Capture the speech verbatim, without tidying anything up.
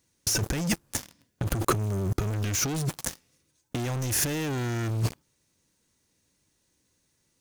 ça paye, un peu comme euh, pas mal de choses. Et en effet, euh,